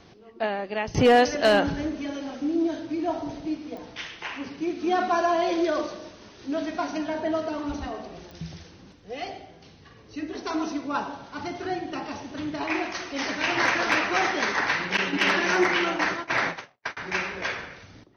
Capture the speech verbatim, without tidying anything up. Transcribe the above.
Uh, gracias. Uh... La inocencia de los niños, pido justicia. Justicia para ellos. No se pasen la pelota unos a otros. ¿Eh? Siempre estamos igual. Hace treinta, casi treinta años que empezaron a hacer recortes.